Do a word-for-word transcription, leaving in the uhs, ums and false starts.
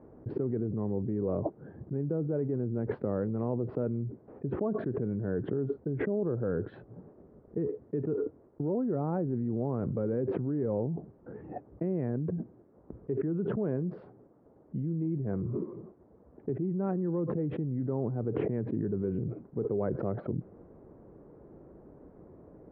still get his normal velo. And then he does that again his next start, and then all of a sudden his flexor tendon hurts or his, his shoulder hurts. It, it's a, roll your eyes if you want, but it's real. And if you're the Twins, you need him. If he's not in your rotation, you don't have a chance at your division with the White Sox.